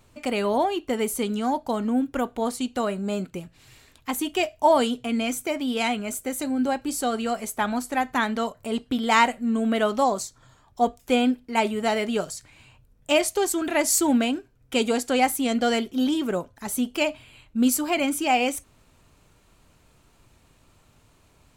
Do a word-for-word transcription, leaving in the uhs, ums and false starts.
Te creó y te diseñó con un propósito en mente. Así que hoy, en este día, en este segundo episodio, estamos tratando el pilar número dos, obtén la ayuda de Dios. Esto es un resumen que yo estoy haciendo del libro, así que mi sugerencia es